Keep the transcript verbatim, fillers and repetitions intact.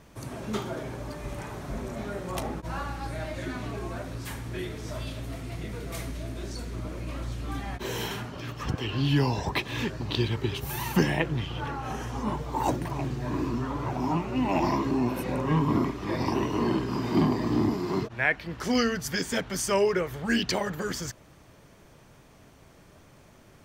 Put the yolk and get a bit fattening. That concludes this episode of Retard versus